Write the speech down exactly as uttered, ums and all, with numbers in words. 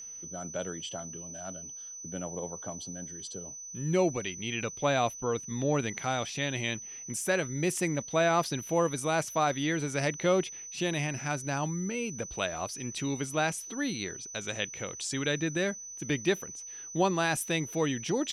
We've gotten better each time doing that, and we've been able to overcome some injuries too. Nobody needed a playoff berth more than Kyle Shanahan. Instead of missing the playoffs in four of his last five years as a head coach, Shanahan has now made the playoffs in two of his last three years as a head coach. See what I did there? It's a big difference. One last thing for you. George